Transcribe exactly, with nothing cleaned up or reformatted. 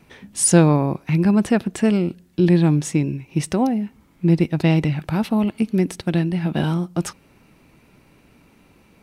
Så han kommer til at fortælle lidt om sin historie med det at være i det her parforhold, ikke mindst hvordan det har været at